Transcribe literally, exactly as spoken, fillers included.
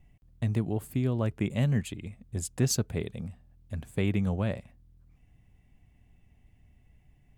and it will feel like the energy is dissipating and fading away.